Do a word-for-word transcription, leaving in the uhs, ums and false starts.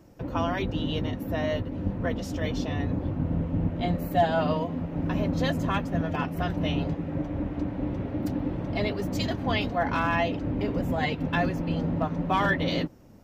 a caller I D and it said registration. And so I had just talked to them about something, and it was to the point where I, it was like I was being bombarded